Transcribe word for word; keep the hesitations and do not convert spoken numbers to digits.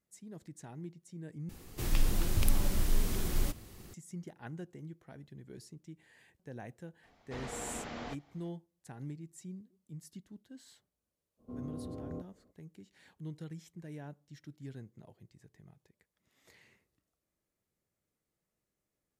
ziehen auf die Zahnmediziner im... Sie sind ja an der Danube Private University der Leiter des Ethno-Zahnmedizin-Institutes, wenn man das so sagen darf, denke ich, und unterrichten da ja die Studierenden auch in dieser Thematik.